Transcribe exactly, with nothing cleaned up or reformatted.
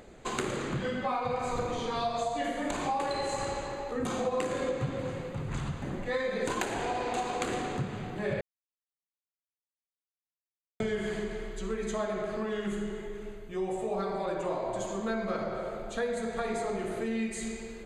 Good balance on the shafts, different heights, through the body. Again, it's here. Move to really try and improve your forehand volley drop. Just remember, change the pace on your feeds.